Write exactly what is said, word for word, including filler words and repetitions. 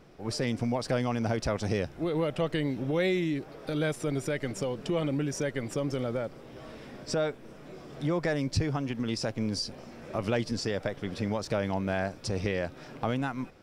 What we're seeing from what's going on in the hotel to here? We're talking way less than a second, so two hundred milliseconds, something like that. So you're getting two hundred milliseconds of latency effectively between what's going on there to here. I mean, that